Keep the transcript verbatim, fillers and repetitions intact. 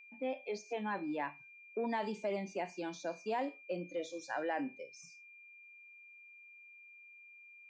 es que no había una diferenciación social entre sus hablantes.